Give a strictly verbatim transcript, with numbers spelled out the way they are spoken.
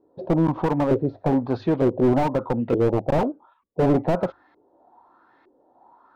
en un informe de fiscalització del Tribunal de Comptes Europeu publicat a